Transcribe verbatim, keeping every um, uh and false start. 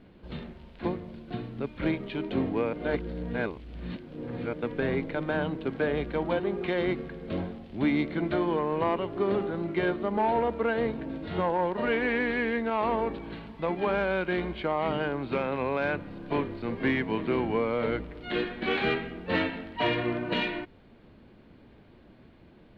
Put the preacher to work next hell. Got the baker man to bake a wedding cake. We can do a lot of good and give them all a break. So ring out the wedding chimes and let's put some people to work.